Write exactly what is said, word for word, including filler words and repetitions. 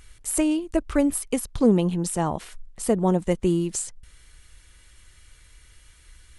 "See, the prince is pluming himself," said one of the thieves.